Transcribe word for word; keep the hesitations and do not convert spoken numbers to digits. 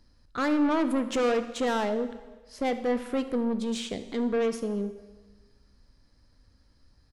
I am overjoyed, child, said the African magician, embracing him.